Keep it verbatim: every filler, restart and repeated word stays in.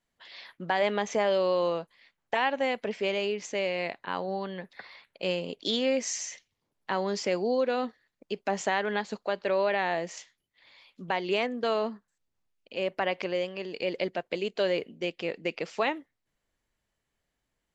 Va demasiado tarde, prefiere irse a un eh, I R S, a un seguro y pasar unas sus cuatro horas valiendo eh, para que le den el, el- el papelito de, de que, de que fue.